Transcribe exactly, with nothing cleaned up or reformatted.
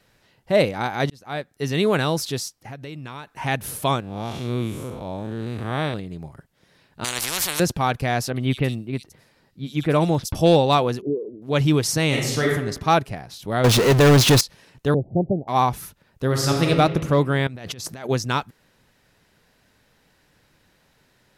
hey, I, I just, I is anyone else just, had they not had fun anymore? Uh, if you listen to this podcast, I mean, you can, you, you could almost pull a lot with what he was saying straight from this podcast, where I was, there was just, there was something off. There was something about the program that just, that was not